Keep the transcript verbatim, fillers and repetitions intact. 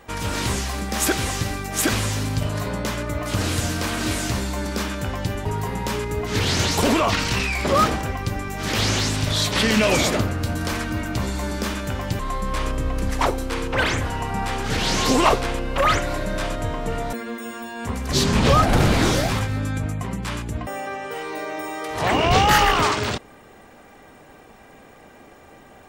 ここだ。仕切り直しだ。ここだ。